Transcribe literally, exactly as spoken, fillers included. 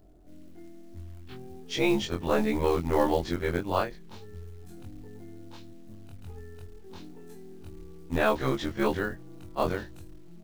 Change the blending mode normal to vivid light. Now go to Filter, Other.